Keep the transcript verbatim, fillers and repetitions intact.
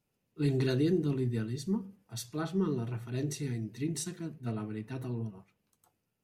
L'ingredient de l'idealisme es plasma en la referència intrínseca de la veritat al valor.